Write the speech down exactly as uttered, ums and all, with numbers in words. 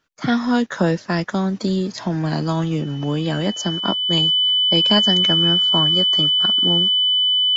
攤開佢快乾啲，同埋晾完唔會有一陣噏味，你家陣咁樣放一定發毛